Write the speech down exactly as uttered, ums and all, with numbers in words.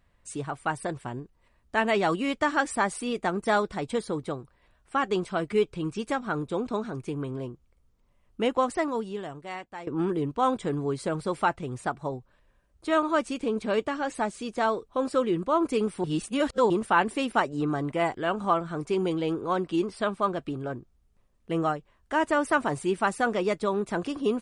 時合法身份。但係由於德克薩斯等州提出訴訟，法庭裁決停止執行總統行政命令。美國新奧爾良嘅第五聯邦巡迴上訴法庭十號將開始聽取德克薩斯州控訴聯邦政府遣返非法移民嘅兩項行政命令案件雙方嘅辯論。另外，加州三藩市發生嘅一宗曾經遣